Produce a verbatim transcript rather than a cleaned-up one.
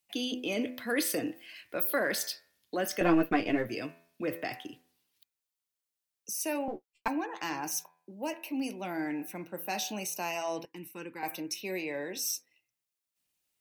Becky in person. But first, let's get on with my interview with Becky. So I want to ask, what can we learn from professionally styled and photographed interiors